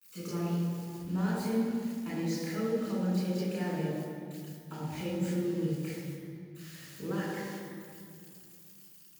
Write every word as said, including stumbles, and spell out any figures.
Today, Martin and his co-commentator Gary are painfully weak. Lack